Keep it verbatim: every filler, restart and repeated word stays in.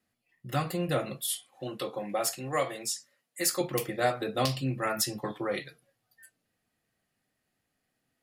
Dunkin' Donuts, junto con Baskin-Robbins, es copropiedad de Dunkin' Brands Incorporated.